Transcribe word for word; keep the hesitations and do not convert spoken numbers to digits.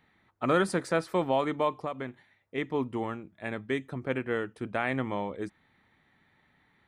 Another successful volleyball club in Apeldoorn and a big competitor to Dynamo is